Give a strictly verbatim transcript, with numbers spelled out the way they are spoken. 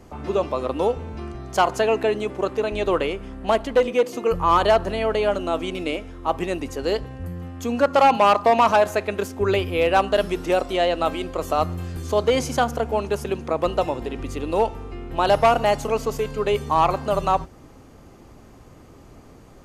അത്ഭുതം പകർന്നു. ചർച്ചകൾ കഴിഞ്ഞ് പുറത്തിറങ്ങിയതോടെ മറ്റ് ഡെലിഗേറ്റ്സുകൾ ആരാധനയോടെയാണ് നവീനിനെ അഭിനന്ദിച്ചത്. ചുങ്കത്തറ മാർത്തോമ ഹയർ സെക്കൻഡറി സ്കൂളിലെ ഏഴാം തരം വിദ്യാർത്ഥിയായ നവീൻ പ്രസാദ് സ്വദേശി ശാസ്ത്ര കോൺഗ്രസിലും പ്രബന്ധം അവതരിപ്പിച്ചിരുന്നു. മലബാർ നാച്ചുറൽ സൊസൈറ്റിയുടെ ആറളത്ത് നടന്ന